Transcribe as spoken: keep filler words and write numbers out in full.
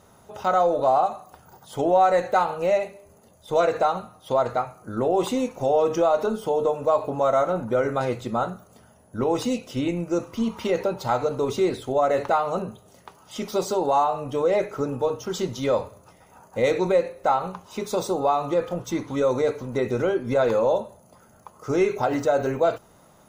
파라오가 소알의 땅에 소알의 땅, 소알의 땅, 롯이 거주하던 소돔과 고모라는 멸망했지만 롯이 긴급히 피했던 작은 도시 소알의 땅은 힉소스 왕조의 근본 출신 지역, 애굽의 땅 힉소스 왕조의 통치 구역의 군대들을 위하여 그의 관리자들과